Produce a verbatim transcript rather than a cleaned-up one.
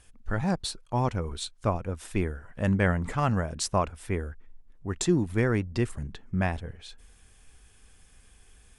Perhaps Otto's thought of fear and Baron Conrad's thought of fear were two very different matters.